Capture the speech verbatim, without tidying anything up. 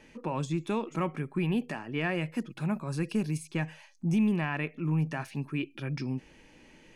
A proposito, proprio qui in Italia è accaduta una cosa che rischia di minare l'unità fin qui raggiunta.